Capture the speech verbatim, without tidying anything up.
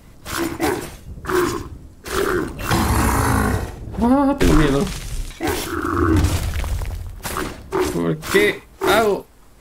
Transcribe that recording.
Ah, tengo miedo. ¿Por qué hago